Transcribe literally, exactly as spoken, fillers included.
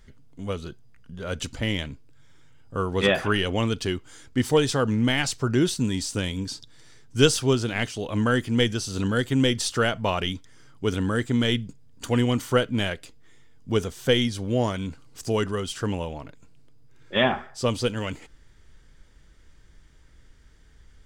was it uh, Japan or was yeah. it Korea? One of the two. Before they started mass producing these things, this was an actual American made. This is an American made strap body with an American made twenty-one fret neck with a phase one Floyd Rose tremolo on it. Yeah. So I'm sitting there going,